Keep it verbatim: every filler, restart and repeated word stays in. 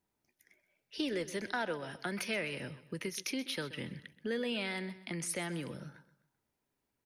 He lives in Ottawa, Ontario, with his two children, Lilianne and Samuel.